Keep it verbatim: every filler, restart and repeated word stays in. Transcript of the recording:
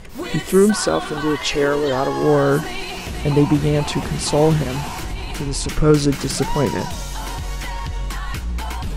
He threw himself into a chair without a word, and they began to console him for the supposed disappointment.